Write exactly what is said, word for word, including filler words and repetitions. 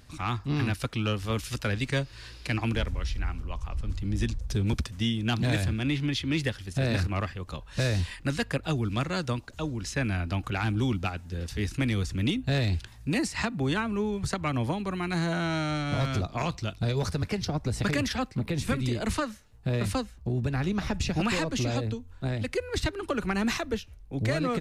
ها انا فاكر في الفتره هذيك كان عمري أربعة وعشرين عام الواقع فهمتي مازلت مبتدئ نعم نفهم مانيش مانيش مانيش داخل في السياسه داخل مع روحي وكاو نتذكر اول مره دونك اول سنه دونك العام الاول بعد في ثمانية وثمانين ناس حبوا يعملوا سبعة نوفمبر معناها عطله عطله اي وقت ما كانش عطله صحيح ما كانش عطله ما كانش فهمتي رفض رفض وبن علي ما حبش يحطوا وما حبش يحطوا لكن مش حاب نقول لك معناها ما حبش وكانوا